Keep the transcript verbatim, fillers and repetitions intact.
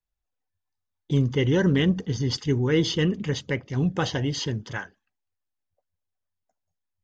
Interiorment es distribueixen respecte a un passadís central.